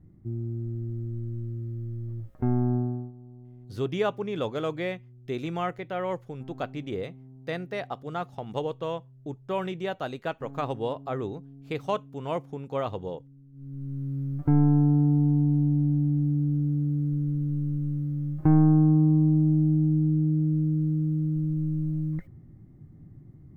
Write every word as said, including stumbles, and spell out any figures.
যদি আপুনি লগে লগে টেলিমাৰ্কেটাৰৰ ফোনটো কাটি দিয়ে, তেন্তে আপোনাক সম্ভৱতঃ উত্তৰ নিদিয়া তালিকাত ৰখা হ'ব আৰু শেষত পুনৰ ফোন কৰা হ'ব।